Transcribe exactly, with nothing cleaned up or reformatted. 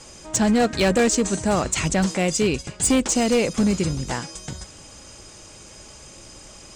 저녁 여덟 시부터 자정까지 세 차례 보내드립니다.